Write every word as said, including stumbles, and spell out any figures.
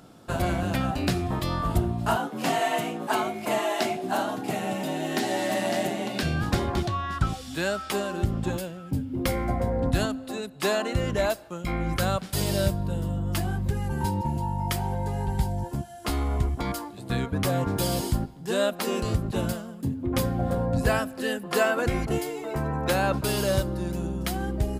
Okay, okay, okay. Da da da da da da da da da da da. Stupid da da da da da da da da da da da da.